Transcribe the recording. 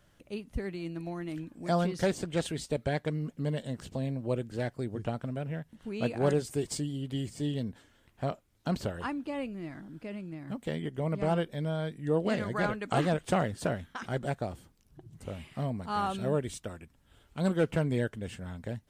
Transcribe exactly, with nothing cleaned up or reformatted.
eight thirty in the morning. Which Ellen, is, can I suggest we step back a m- minute and explain what exactly we're talking about here? We like, what is the C E D C and how? I'm sorry. I'm getting there. I'm getting there. Okay, you're going about yeah. it in a, your way. In a I got it. I got it. Sorry, sorry. I back off. Sorry. Oh, my gosh. Um, I already started. I'm going to go turn the air conditioner on, okay?